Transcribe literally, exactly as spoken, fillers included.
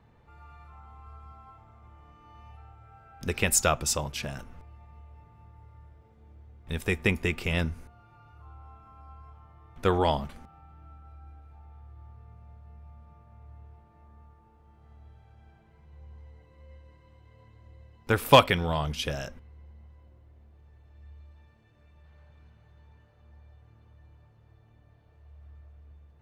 They can't stop us all, chat. And if they think they can, they're wrong. They're fucking wrong, chat.